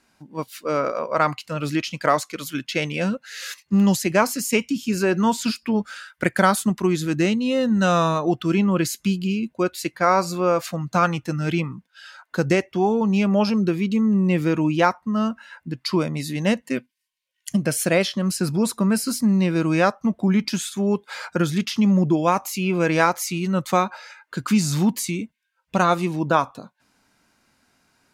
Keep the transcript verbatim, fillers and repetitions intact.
в а, рамките на различни кралски развлечения, но сега се сетих и за едно също прекрасно произведение на Оторино Респиги, което се казва Фонтаните на Рим, където ние можем да видим невероятна, да чуем, извинете, да срещнем, се сблъскаме с невероятно количество от различни модулации, вариации на това какви звуци прави водата.